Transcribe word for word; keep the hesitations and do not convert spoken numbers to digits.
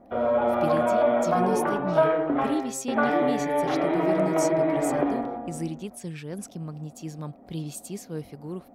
Впереди девяносто дней, три весенних месяца, чтобы вернуть себе красоту и зарядиться женским магнетизмом, привести свою фигуру в